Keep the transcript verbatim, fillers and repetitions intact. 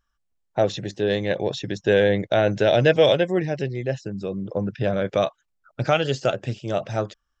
how she was doing it, what she was doing, and uh, I never I never really had any lessons on on the piano, but I kind of just started picking up how to